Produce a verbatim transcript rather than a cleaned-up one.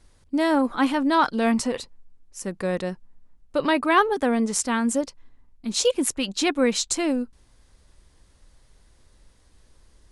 "No, I have not learnt it," said Gerda. "But my grandmother understands it, and she can speak gibberish too."